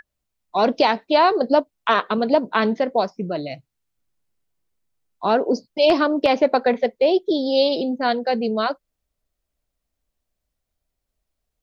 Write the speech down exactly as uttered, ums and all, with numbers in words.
और क्या क्या मतलब आ, मतलब आंसर पॉसिबल है, और उससे हम कैसे पकड़ सकते हैं कि ये इंसान का दिमाग।